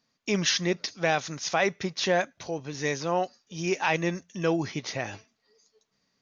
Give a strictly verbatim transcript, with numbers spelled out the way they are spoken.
Im Schnitt werfen zwei Pitcher pro Saison je einen No-Hitter.